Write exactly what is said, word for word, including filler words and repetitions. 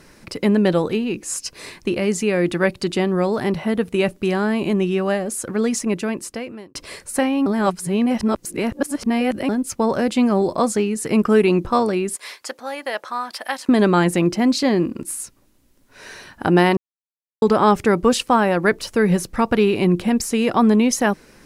In the Middle East, the A S I O Director General and head of the F B I in the U S releasing a joint statement saying while urging all Aussies, including Pollies, to play their part at minimising tensions. A man killed after a bushfire ripped through his property in Kempsey on the New South